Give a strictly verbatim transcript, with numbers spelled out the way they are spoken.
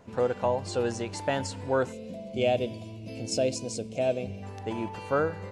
protocol. So is the expense worth the added conciseness of calving that you prefer?